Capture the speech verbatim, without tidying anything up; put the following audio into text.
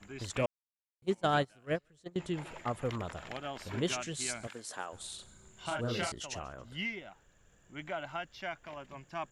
his daughter. His eyes the representative of her mother, the mistress of his house, as well as his child. Yeah, we got hot chocolate on top.